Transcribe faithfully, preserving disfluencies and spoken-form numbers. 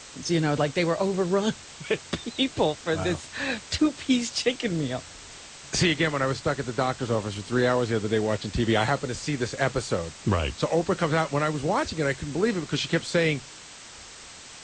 You know, like they were overrun with people for wow. this two-piece chicken meal. See, again, when I was stuck at the doctor's office for three hours the other day watching T V, I happened to see this episode. Right. So Oprah comes out. When I was watching it, I couldn't believe it because she kept saying,